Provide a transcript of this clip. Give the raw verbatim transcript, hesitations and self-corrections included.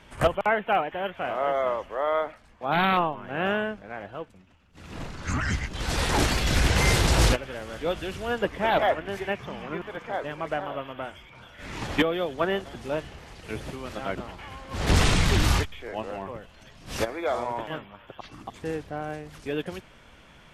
Help Iris out at the other side. Oh, bro. Wow, oh, man. I gotta help him. Yo, there's one in the cab. One in the next one. One in the cab. Damn, my bad, my bad, my bad. Yo, yo, one in the blood. There's two in the next one. Shit, one bro. more. Yeah, we got one. Shit, die. Yo, they're coming.